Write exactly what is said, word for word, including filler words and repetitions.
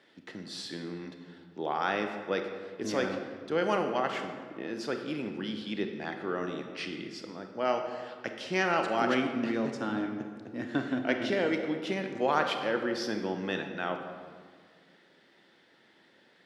consumed live. Like, it's yeah. like, do I want to watch, it's like eating reheated macaroni and cheese. I'm like, well, I cannot it's watch. Great in real time. I can't, we, we can't watch every single minute. Now,